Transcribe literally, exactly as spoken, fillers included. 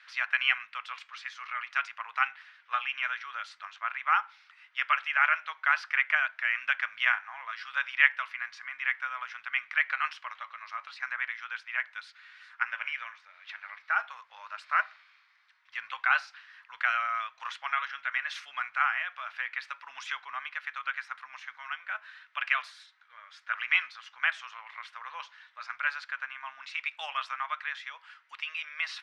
ja teníem tots els processos realitzats i, per tant, la línia d'ajudes doncs, va arribar. I a partir d'ara, en tot cas, crec que, que hem de canviar, no? L'ajuda directa, el finançament directe de l'Ajuntament, crec que no ens pertoca a nosaltres. Si han d'haver ajudes directes, han de venir doncs, de Generalitat o, o d'Estat. I en tot cas, el que correspon a l'Ajuntament és fomentar, eh, per fer aquesta promoció econòmica, fer tota aquesta promoció econòmica, perquè els establiments, els comerços, els restauradors, les empreses que tenim al municipi o les de nova creació ho tinguin més